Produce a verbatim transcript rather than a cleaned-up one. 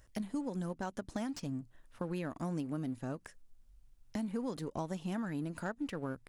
And who will know about the planting, for we are only women folk? And who will do all the hammering and carpenter work?